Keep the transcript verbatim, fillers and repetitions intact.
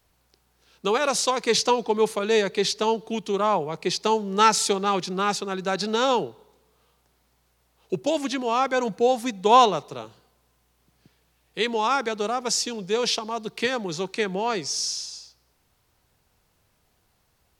Não era só a questão, como eu falei, a questão cultural, a questão nacional, de nacionalidade, não. O povo de Moabe era um povo idólatra. Em Moabe adorava-se um deus chamado Quemos ou Quemós.